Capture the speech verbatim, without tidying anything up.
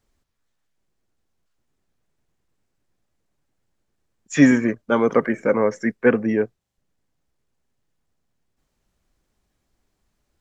Sí, sí, sí, dame otra pista, no, estoy perdido.